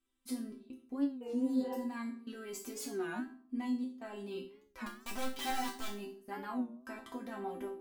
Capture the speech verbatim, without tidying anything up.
जोंनि बयनिख्रुइबो गोनां हिल स्टेशनआ नाइनितालनि थामजिबा किल'मिटारनि गोजानाव काठगदामाव दं।